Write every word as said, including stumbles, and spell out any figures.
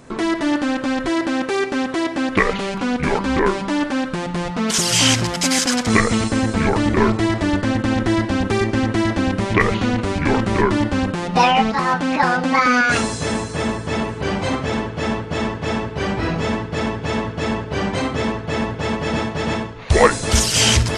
Fight!